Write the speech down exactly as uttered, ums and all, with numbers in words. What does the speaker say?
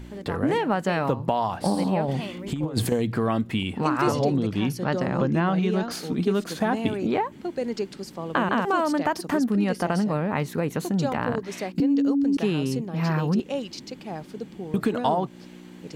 right? 네, 맞아요. The boss. Oh. He was very grumpy wow. the whole movie. 맞아요. But now he looks he looks happy. Yeah. 아, 마음은 따뜻한 분이었다라는 걸 알 수가 있었습니다. 야, we... You can all